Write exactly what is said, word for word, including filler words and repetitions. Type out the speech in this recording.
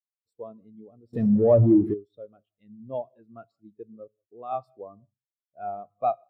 one, and you'll understand why he reveals so much and not as much as he did in the last one. Uh, but